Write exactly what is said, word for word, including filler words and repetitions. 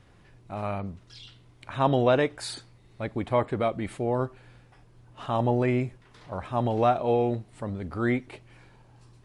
Um, homiletics, like we talked about before, homily or homileo from the Greek.